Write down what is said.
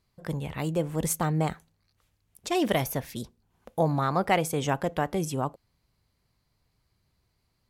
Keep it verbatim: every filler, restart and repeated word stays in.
când erai de vârsta mea, ce ai vrea să fii? O mamă care se joacă toată ziua